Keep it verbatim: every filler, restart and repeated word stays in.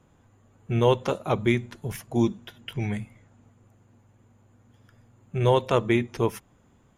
Not a bit of good to me. Not a bit of